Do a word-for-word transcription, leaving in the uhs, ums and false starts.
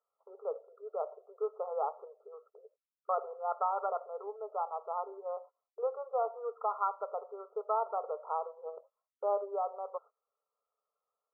ठीक है, भी बैठी थी जो सहयासिन थी उसकी। पॉलिनिया बार बार अपने रूम में जाना चाह रही है, लेकिन जैसी उसका हाथ पकड़ के उसे बार बार बैठा रही है। पैरी याद में